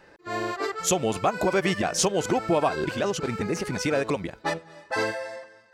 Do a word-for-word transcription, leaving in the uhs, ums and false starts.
Somos Banco Avevilla, somos Grupo Aval, vigilado Superintendencia Financiera de Colombia.